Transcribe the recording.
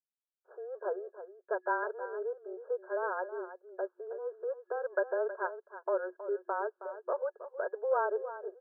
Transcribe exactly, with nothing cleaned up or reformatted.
छी भई, कतार में मेरे पीछे खड़ा आदमी पसीने से तरबतर था और उसके पास बहुत बदबू आ रही थी।